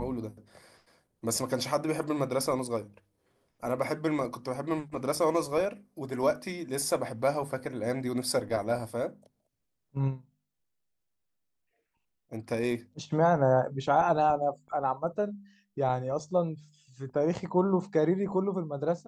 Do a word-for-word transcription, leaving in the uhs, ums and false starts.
بقوله ده. بس ما كانش حد بيحب المدرسة وانا صغير. انا بحب الم... كنت بحب المدرسة وانا صغير، ودلوقتي لسه بحبها وفاكر الايام دي ونفسي ارجع لها، فاهم؟ مم. انت ايه؟ اشمعنى يعني؟ مش عارف، انا انا انا عامه يعني اصلا في تاريخي كله، في كاريري كله في المدرسه